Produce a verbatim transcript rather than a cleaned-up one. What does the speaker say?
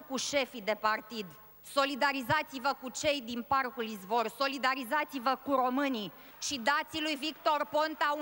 cu șefii de partid, solidarizați-vă cu cei din Parcul Izvor, solidarizați-vă cu românii și dați lui Victor Ponta